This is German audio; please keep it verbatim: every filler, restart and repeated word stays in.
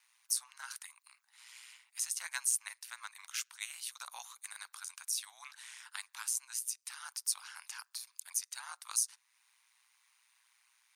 zum Nachdenken. Es ist ja ganz nett, wenn man im Gespräch oder auch in einer Präsentation ein passendes Zitat zur Hand hat. Ein Zitat, was